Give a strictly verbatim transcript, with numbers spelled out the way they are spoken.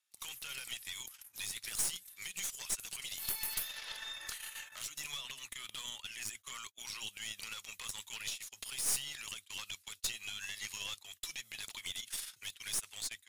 Quant à la météo, des éclaircies, mais du froid cet après-midi. Un jeudi noir donc dans les écoles aujourd'hui. Nous n'avons pas encore les chiffres précis. Le rectorat de Poitiers ne les livrera qu'en tout début d'après-midi. Mais tout laisse à penser que